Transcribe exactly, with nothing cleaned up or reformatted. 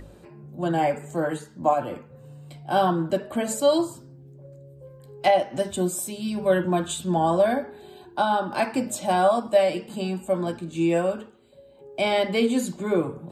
when I first bought it. Um, the crystals at, that you'll see were much smaller. Um, I could tell that it came from like a geode, and they just grew.